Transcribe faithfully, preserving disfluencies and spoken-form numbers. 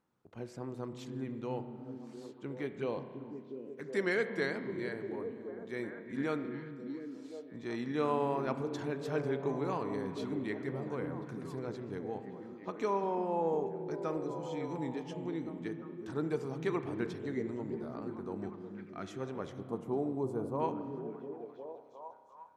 팔삼삼칠님도 좀 이렇게 저 액땜이에요, 액땜. 예, 뭐 이제 일 년 이제 일 년 앞으로 잘 잘 될 거고요. 예, 지금 액땜한 거예요. 그렇게 생각하시면 되고 합격했다는 그 소식은 이제 충분히 이제 다른 데서 합격을 받을 자격이 있는 겁니다. 그러니까 너무 아쉬워하지 마시고 더 좋은 곳에서